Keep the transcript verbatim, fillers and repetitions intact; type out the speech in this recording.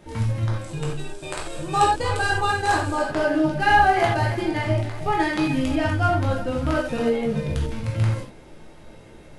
Moto mwana moto luka oye batina e pona nini yanga moto moto e